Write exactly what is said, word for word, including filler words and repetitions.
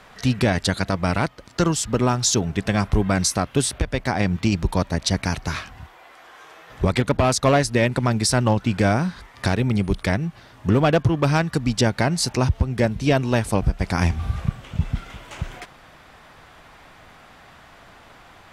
tiga Jakarta Barat terus berlangsung di tengah perubahan status P P K M di Ibu Kota Jakarta. Wakil Kepala Sekolah S D N Kemanggisan nol tiga, Karim menyebutkan belum ada perubahan kebijakan setelah penggantian level P P K M.